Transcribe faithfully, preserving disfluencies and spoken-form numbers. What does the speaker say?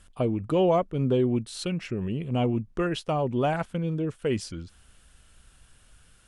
I would go up and they would censure me, and I would burst out laughing in their faces.